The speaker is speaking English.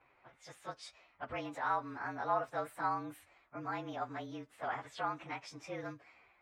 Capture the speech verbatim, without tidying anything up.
It's just such a brilliant album, and a lot of those songs remind me of my youth, so I have a strong connection to them.